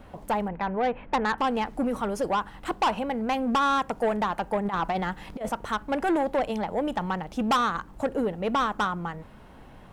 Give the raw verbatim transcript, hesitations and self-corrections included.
ตกใจเหมือนกันเว้ยแต่ณตอนนี้กูมีความรู้สึกว่าถ้าปล่อยให้มันแม่งบ้าตะโกนด่าตะโกนด่าไปนะเดี๋ยวสักพักมันก็รู้ตัวเองแหละว่ามีแต่มันอะที่บ้าคนอื่นไม่บ้าตามมัน